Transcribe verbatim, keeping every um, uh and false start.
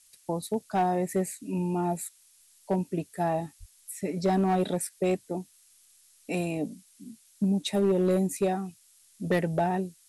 esposo cada vez es más complicada. Ya no hay respeto, eh, mucha violencia verbal,